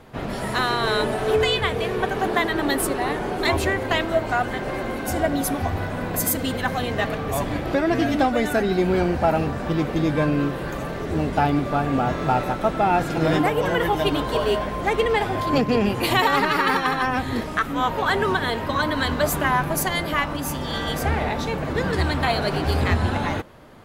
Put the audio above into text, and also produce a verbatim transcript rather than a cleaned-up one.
Um, hintayin natin, matatanda na naman sila. I'm sure time will come na sila mismo ko sasabihin nila kung yung dapat na sabihin. Okay. Pero nakikita mo ba yung sarili mo yung parang kilig-kiligan nung time pa, bata ka pa? Lagi naman ako kinikilig. Lagi naman ako kinikilig. Ako, kung ano man, kung ano man, basta kung saan happy si Sarah, syempre, doon mo naman tayo magiging happy lahat.